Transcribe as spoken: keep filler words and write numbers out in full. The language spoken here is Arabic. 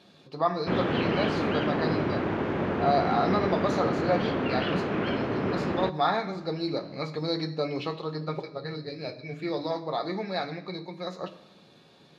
كنت باعمل interview للناس في مكان ما. آآ أنا لمّا باسأل الأسئلة دي يعني مثلًا ال الناس اللي باقعد معاها ناس جميلة، ناس جميلة جدًا وشاطرة جدًا في المجال اللي جايين يقدّموا فيه والله أكبر عليهم، يعني ممكن يكون في ناس أش